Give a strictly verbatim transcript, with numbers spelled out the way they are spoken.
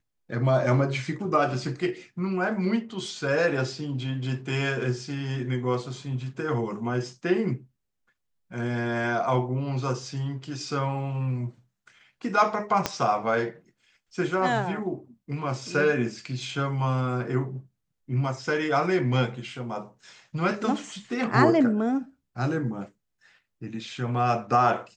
É uma, é uma dificuldade, assim, porque não é muito sério, assim, de, de ter esse negócio, assim, de terror, mas tem é, alguns, assim, que são, que dá para passar, vai. Você já Ah, viu uma hum, série que chama, eu, uma série alemã que chama, não é tanto de nossa, terror, cara, alemã. alemã, ele chama Dark,